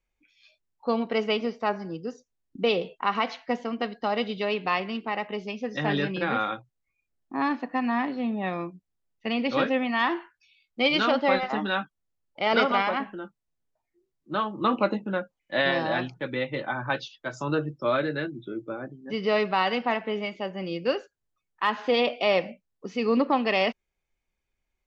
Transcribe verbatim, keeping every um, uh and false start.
como presidente dos Estados Unidos. B, a ratificação da vitória de Joe Biden para a presidência dos É a Estados Unidos. letra A. Ah, sacanagem, meu. Você nem deixou eu Oi? terminar? Nem deixou eu Não, pode terminar? terminar. É a Não, não, pode letra A? terminar. Não, não, pode terminar. É, a Não. letra B é a ratificação da vitória, né, do Joe Biden, né? De Joe Biden para a presidência dos Estados Unidos. A C é o segundo congresso